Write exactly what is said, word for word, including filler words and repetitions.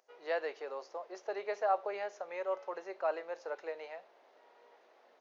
यह देखिए दोस्तों, इस तरीके से आपको यह समीर और थोड़ी सी काली मिर्च रख लेनी है।